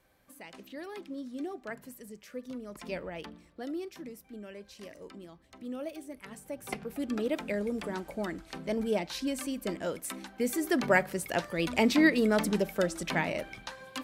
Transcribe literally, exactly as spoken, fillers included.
Sec. If you're like me, you know breakfast is a tricky meal to get right. Let me introduce Pinole Chia Oatmeal. Pinole is an Aztec superfood made of heirloom ground corn. Then we add chia seeds and oats. This is the breakfast upgrade. Enter your email to be the first to try it.